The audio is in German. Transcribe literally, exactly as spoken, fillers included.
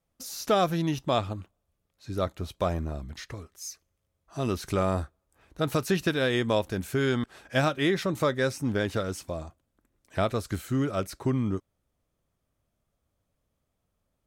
»Das darf ich nicht machen«, sie sagte es beinahe mit Stolz. »Alles klar. Dann verzichtet er eben auf den Film. Er hat eh schon vergessen, welcher es war. Er hat das Gefühl, als Kunde